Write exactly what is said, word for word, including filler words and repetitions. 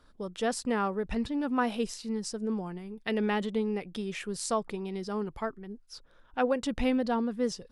Well, just now, repenting of my hastiness of the morning, and imagining that Guiche was sulking in his own apartments, I went to pay Madame a visit.